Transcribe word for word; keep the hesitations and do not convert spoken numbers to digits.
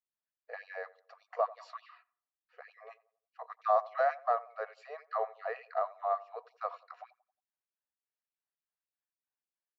آآ كنت باطلع مسرح فاهمني، فكنت على طول قاعد مع المدرسين أو مع إيه، أو مع في أوضة الخ